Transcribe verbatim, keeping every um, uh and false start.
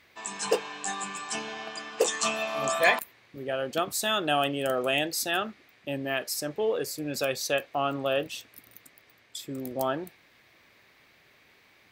Okay, we got our jump sound. Now I need our land sound, and that's simple. As soon as I set on ledge to one,